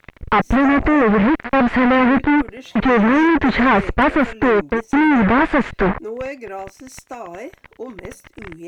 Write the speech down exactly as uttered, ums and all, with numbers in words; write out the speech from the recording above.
आपल्याला ते एवढे काम झाले आहे की जेव्हा मी तुझ्या आसपास असते तो मी उदास असतो.